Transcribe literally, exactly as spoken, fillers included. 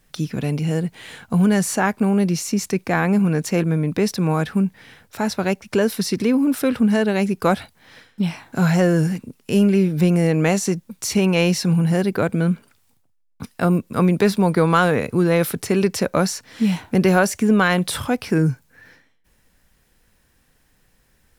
gik, hvordan de havde det. Og hun havde sagt nogle af de sidste gange, hun havde talt med min bedstemor, at hun faktisk var rigtig glad for sit liv. Hun følte, hun havde det rigtig godt. Ja. Og havde egentlig vinget en masse ting af, som hun havde det godt med. Og, og min bedstemor gjorde meget ud af at fortælle det til os. Ja. Men det har også givet mig en tryghed.